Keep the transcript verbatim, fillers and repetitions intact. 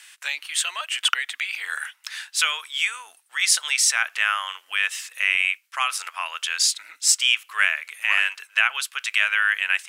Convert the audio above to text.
Thank you so much. It's great to be here. So you recently sat down with a Protestant apologist, mm-hmm. Steve Gregg, right. and that was put together in, I think,